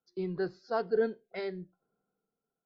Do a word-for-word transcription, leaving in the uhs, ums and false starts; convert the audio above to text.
in the southern end